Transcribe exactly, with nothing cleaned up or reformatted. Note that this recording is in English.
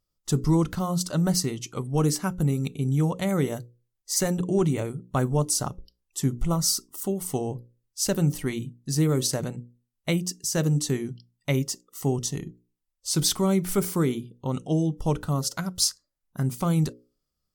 To broadcast a message of what is happening in your area, send audio by WhatsApp to plus four four seven three zero seven eight seven two eight four two. Subscribe for free on all podcast apps and find